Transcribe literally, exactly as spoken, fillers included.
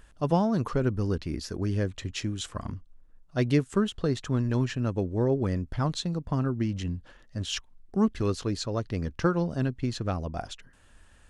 Of all incredibilities that we have to choose from, I give first place to a notion of a whirlwind pouncing upon a region and scrupulously selecting a turtle and a piece of alabaster.